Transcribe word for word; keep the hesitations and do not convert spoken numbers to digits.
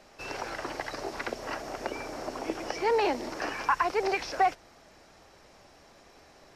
Simeon, I, I didn't expect...